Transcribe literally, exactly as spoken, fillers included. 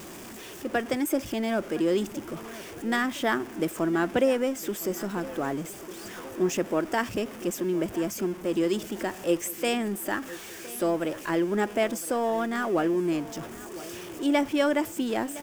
que pertenece al género periodístico. Narra de forma breve sucesos actuales. Un reportaje, que es una investigación periodística extensa sobre alguna persona o algún hecho. Y las biografías,